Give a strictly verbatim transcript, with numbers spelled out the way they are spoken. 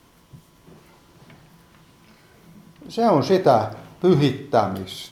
Se on sitä pyhittämistä.